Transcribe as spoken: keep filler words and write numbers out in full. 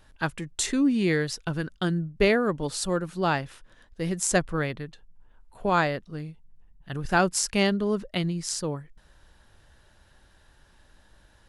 After two years of an unbearable sort of life, they had separated, quietly, and without scandal of any sort.